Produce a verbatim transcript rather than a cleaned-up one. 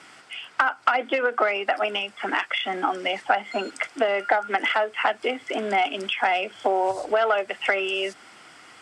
Uh, I do agree that we need some action on this. I think the government has had this in their in tray for well over three years